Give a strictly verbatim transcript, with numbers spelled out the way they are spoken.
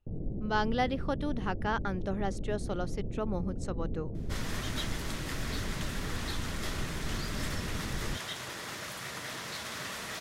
বাংলাদেশতো ঢাকা আন্তঃৰাষ্ট্ৰীয় চলচ্চিত্ৰ মহোৎসৱতো